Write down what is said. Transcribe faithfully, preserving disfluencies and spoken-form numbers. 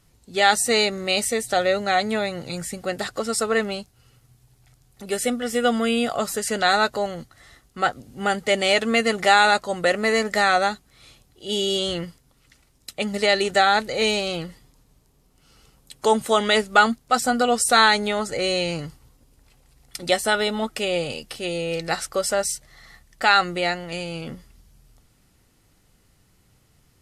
ya hace meses, tal vez un año, en, en cincuenta cosas sobre mí, yo siempre he sido muy obsesionada con ma- mantenerme delgada, con verme delgada, y en realidad eh, conforme van pasando los años, eh, ya sabemos que, que las cosas cambian. Eh,